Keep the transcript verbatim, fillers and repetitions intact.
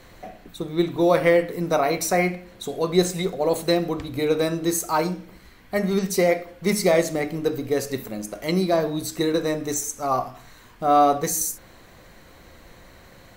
So we will go ahead in the right side. So obviously all of them would be greater than this I, and we will check which guy is making the biggest difference. The any guy who is greater than this uh, uh, this